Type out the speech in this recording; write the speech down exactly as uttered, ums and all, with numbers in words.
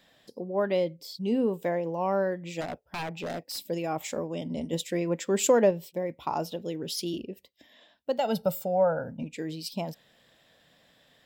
awarded new, very large uh, projects for the offshore wind industry, which were sort of very positively received. But that was before New Jersey's Kansas.